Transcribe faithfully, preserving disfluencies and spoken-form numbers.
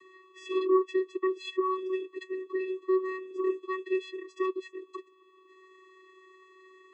She nurtured to build strong link between breeding programs and plantation establishment.